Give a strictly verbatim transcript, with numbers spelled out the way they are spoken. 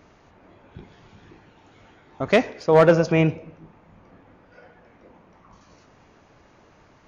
Okay, so what does this mean?